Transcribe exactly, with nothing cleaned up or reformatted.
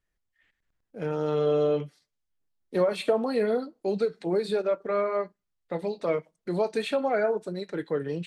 Hã, eu acho que amanhã ou depois já dá pra pra voltar. Eu vou até chamar ela também pra ir com a gente.